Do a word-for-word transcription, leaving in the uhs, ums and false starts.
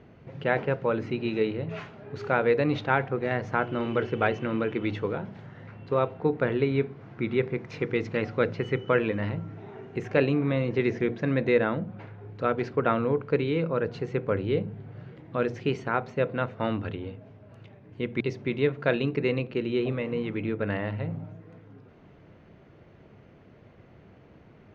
क्या क्या पॉलिसी की गई है। उसका आवेदन स्टार्ट हो गया है, सात नवंबर से बाईस नवंबर के बीच होगा। तो आपको पहले ये पीडीएफ एक छः पेज का, इसको अच्छे से पढ़ लेना है। इसका लिंक मैं नीचे डिस्क्रिप्शन में दे रहा हूँ, तो आप इसको डाउनलोड करिए और अच्छे से पढ़िए और इसके हिसाब से अपना फॉर्म भरिए। ये इस पीडीएफ का लिंक देने के लिए ही मैंने ये वीडियो बनाया है।